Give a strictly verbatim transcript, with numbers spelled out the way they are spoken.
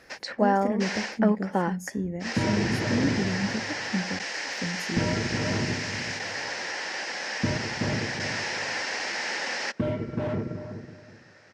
twelve o'clock. Sono disponibili anche tecniche offensive.